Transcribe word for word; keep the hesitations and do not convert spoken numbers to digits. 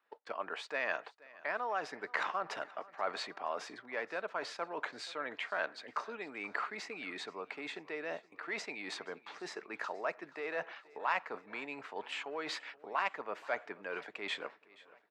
To understand, analyzing the content of privacy policies, we identify several concerning trends, including the increasing use of location data, increasing use of implicitly collected data, lack of meaningful choice, lack of effective notification of